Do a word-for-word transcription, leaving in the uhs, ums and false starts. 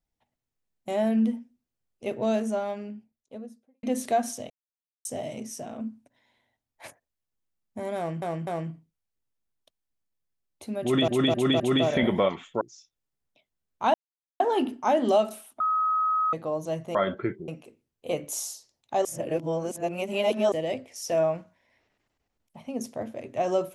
And it was um it was pretty disgusting to say, so I don't know. Um, um, too much. What do you what do you what do you, what do you think about fries? I I like I love pickles. I think, fried pickles. I think it's I said it will this thing acidic, so I think it's perfect. I love